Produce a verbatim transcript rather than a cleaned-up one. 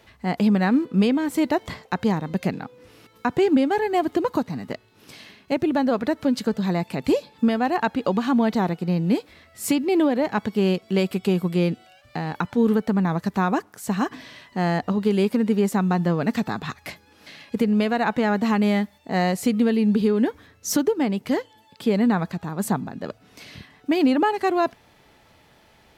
එහෙමනම් මේ මාසයටත් අපි ආරම්භ කරනවා. අපේ මෙවර නැවතුම කොතැනද? ඒ පිළිබඳව ඔබටත් පුංචි කුතුහලයක් ඇති. මෙවර අපි ඔබ හමුවට අරගෙන එන්නේ සිඩ්නි නුවර අපගේ ලේඛකයෙකුගේ අපූර්වතම නවකතාවක් සහ ඔහුගේ ලේඛන දිවිය සම්බන්ධව වන කතාබහක්. ඉතින් මෙවර අපේ අවධානය සිඩ්නි වලින් බිහි වුණු සුදු මැණික කියන නවකතාව සම්බන්ධව. මේ නිර්මාණකරුවා